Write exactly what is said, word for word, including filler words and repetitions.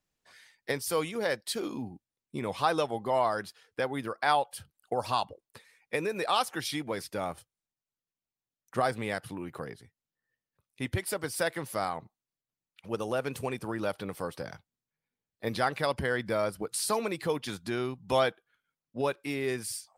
And so you had two, you know, high-level guards that were either out or hobbled. And then the Oscar Tshiebwe stuff drives me absolutely crazy. He picks up his second foul with eleven twenty-three left in the first half. And John Calipari does what so many coaches do, but what is